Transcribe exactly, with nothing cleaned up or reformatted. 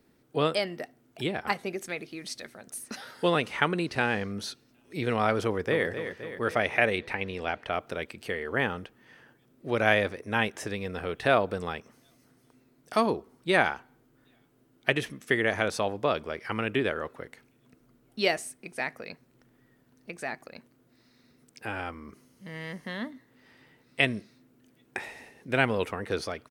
Well, and yeah, I think it's made a huge difference. Well, like how many times, even while I was over there, over there, there where if I had a tiny laptop that I could carry around, would I have at night sitting in the hotel been like, oh, yeah, I just figured out how to solve a bug. Like, I'm going to do that real quick. Yes, exactly. Exactly. Um, mm-hmm. And then I'm a little torn because, like,